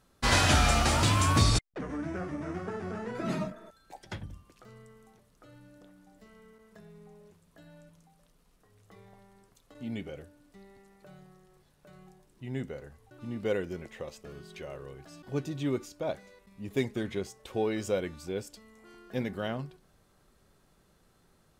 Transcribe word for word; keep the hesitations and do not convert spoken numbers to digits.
You knew better. You knew better. You knew better than to trust those gyroids. What did you expect? You think they're just toys that exist in the ground?